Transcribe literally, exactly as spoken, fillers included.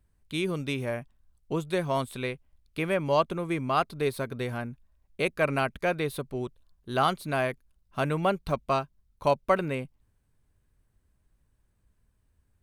ਕੀ ਹੁੰਦੀ ਹੈ, ਉਸ ਦੇ ਹੌਂਸਲੇ ਕਿਵੇਂ ਮੌਤ ਨੂੰ ਵੀ ਮਾਤ ਦੇ ਸਕਦੇ ਹਨ, ਇਹ ਕਰਨਾਟਕਾ ਦੇ ਸਪੂਤ ਲਾਂਸ ਨਾਇਕ ਹਨੁਮਨ ਥੱਪਾ ਖੋੱਪੜ ਨੇ